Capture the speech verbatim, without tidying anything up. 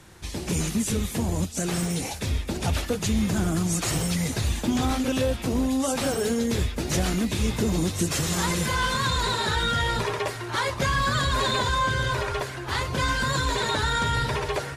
तेरी जुल्फों तले अब तो जीना मुझे, मांग ले तू अगर जान भी दूं तुझे।